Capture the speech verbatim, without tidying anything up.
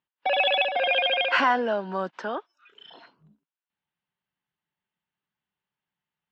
Hello, Moto.